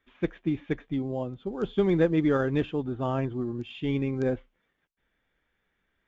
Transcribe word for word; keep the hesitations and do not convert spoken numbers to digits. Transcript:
sixty sixty-one. So we're assuming that maybe our initial designs, we were machining this